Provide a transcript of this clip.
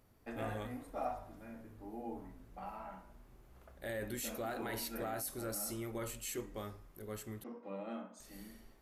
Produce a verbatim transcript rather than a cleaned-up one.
Mas uhum. tem os clássicos, né? Beethoven, Bach. É, dos clá- mais clássicos aí, assim, eu gosto de Chopin. Eu gosto muito. Chopin, sim.